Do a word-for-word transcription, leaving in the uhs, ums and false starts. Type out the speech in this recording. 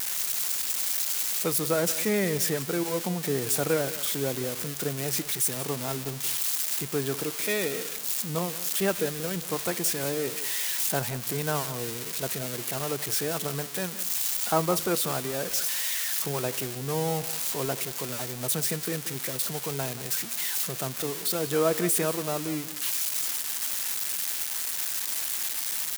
Pues tú sabes que siempre hubo como que esa riva- rivalidad entre Messi y Cristiano Ronaldo. Y pues yo creo que, no, fíjate, a mí no me importa que sea de, de Argentina o de latinoamericano o lo que sea, realmente ambas personalidades, como la que uno, o la que con la que más me siento identificado es como con la de Messi. Por lo tanto, o sea, yo veo a Cristiano Ronaldo y